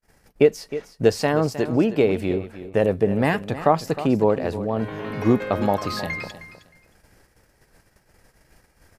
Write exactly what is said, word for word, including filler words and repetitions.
It's the sounds that we gave you that have been mapped across the keyboard as one group of multi-sample.